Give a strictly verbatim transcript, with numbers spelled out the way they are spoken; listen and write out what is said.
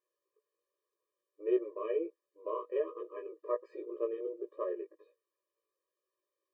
Nebenbei war er an einem Taxiunternehmen beteiligt.